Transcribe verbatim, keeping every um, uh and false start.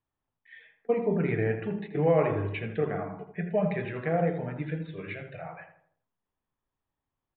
Può ricoprire tutti i ruoli del centrocampo e può anche giocare come difensore centrale.